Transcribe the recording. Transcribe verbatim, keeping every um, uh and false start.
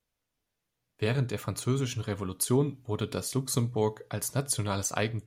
Während der Französischen Revolution wurde das Luxemburg als nationales Eigentum